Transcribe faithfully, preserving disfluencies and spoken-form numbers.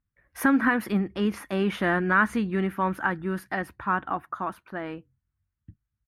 Sometimes in East Asia, Nazi uniforms are used as part of cosplay.